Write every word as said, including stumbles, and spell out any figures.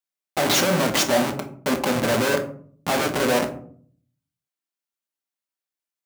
Això no obstant, el comprador ha de trobar